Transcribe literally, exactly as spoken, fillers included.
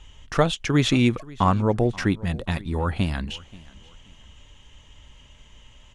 Trust to receive honorable treatment at your hands.